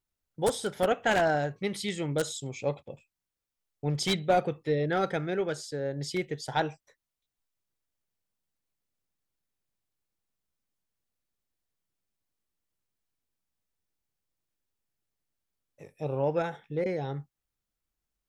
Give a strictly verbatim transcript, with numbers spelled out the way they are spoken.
بص، اتفرجت على اتنين سيزون بس مش اكتر. ونسيت بقى، كنت ناوي اكمله بس نسيت اتسحلت. الرابع ليه يا عم؟